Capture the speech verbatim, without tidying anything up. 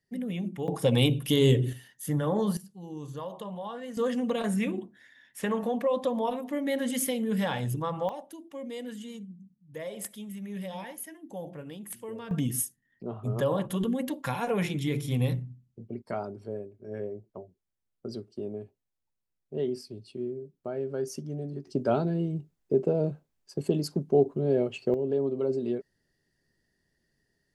Diminuir um pouco também, porque senão os, os automóveis hoje no Brasil, você não compra automóvel por menos de cem mil reais. Uma moto por menos de dez quinze mil reais, você não compra, nem que se for uma bis. Aham, Então é tudo muito caro hoje em dia aqui, né? complicado, velho. É, então, fazer o quê, né? É isso, a gente vai, vai seguindo do jeito que dá, né? E tenta ser feliz com pouco, né? Eu acho que é o lema do brasileiro.